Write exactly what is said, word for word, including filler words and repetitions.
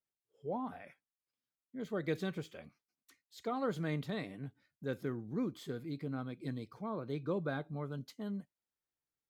Why? Here's where it gets interesting. Scholars maintain that the roots of economic inequality go back more than ten